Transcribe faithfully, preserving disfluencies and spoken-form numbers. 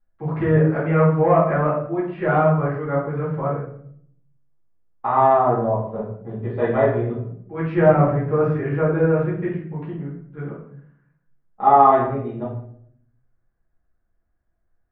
Porque a minha avó, ela odiava jogar coisa fora. Ah, nossa, eu já imagino. Odiava. Então, assim, eu já, já sempre entendi um pouquinho, entendeu? Ah, entendi.